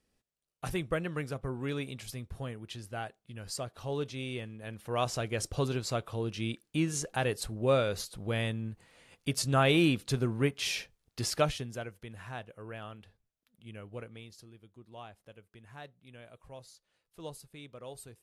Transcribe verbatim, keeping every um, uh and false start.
I think Brendan brings up a really interesting point, which is that, you know, psychology and, and for us, I guess, positive psychology is at its worst when it's naive to the rich discussions that have been had around, you know, what it means to live a good life, that have been had, you know, across philosophy, but also